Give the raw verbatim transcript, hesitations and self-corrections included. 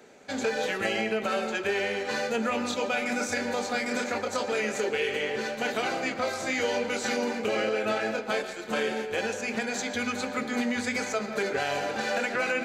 that you read about today. The drums go bang and the cymbals clang and the trumpets all blaze away. McCarthy puffs the old bassoon, Doyle and I the pipes that play. Tennessee, Hennessy, toodles and fruit, music is something grand. And a grenadine